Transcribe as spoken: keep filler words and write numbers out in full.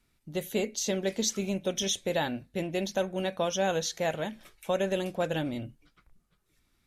De fet, sembla que estiguin tots esperant, pendents d'alguna cosa a l'esquerra, fora de l'enquadrament.